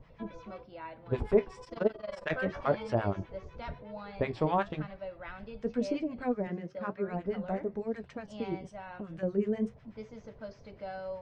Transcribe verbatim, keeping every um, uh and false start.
smoky-eyed one. The fixed split-second art sound. The step one Thanks for watching. Kind of a rounded the preceding program is copyrighted by the Board of Trustees and, um, of the Leland. This is supposed to go